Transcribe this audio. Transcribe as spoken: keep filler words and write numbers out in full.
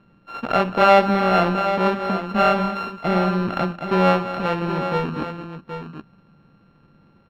A gardener of working time and a girl carrying a baby.